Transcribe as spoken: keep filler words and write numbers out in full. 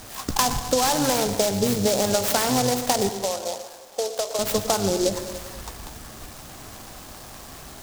Actualmente vive en Los Ángeles, California, junto con su familia.